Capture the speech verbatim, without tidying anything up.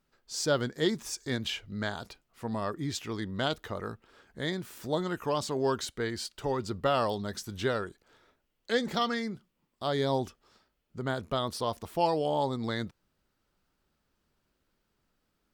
seven eighths inch mat from our Easterly mat cutter and flung it across our workspace towards a barrel next to Jerry. "Incoming!" I yelled. The mat bounced off the far wall and landed